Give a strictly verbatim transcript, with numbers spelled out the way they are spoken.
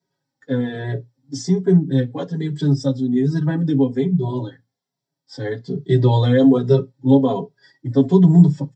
é, cinco, é, quatro vírgula cinco por cento dos Estados Unidos ele vai me devolver em dólar, certo? E dólar é a moeda global. Então todo mundo